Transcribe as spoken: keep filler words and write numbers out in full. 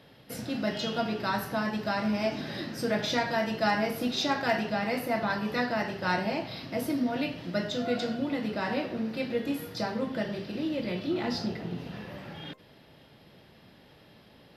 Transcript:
कि बच्चों का विकास का अधिकार है, सुरक्षा का अधिकार है, शिक्षा का अधिकार है, सहभागिता का अधिकार है। ऐसे मौलिक बच्चों के जो मूल अधिकार है उनके प्रति जागरूक करने के लिए ये रैली आज निकाली है।